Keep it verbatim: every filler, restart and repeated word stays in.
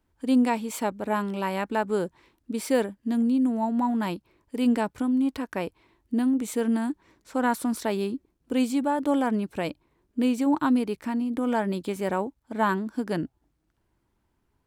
रिंगा हिसाब रां लायाब्लाबो बिसोर नोंनि न'आव मावनाय रिंगाफ्रोमनि थाखाय नों बिसोरनो सरासनस्रायै ब्रैजिबा डलारनिफ्राय नैजौ आमेरिकानि डलारनि गेजेराव रां होगोन।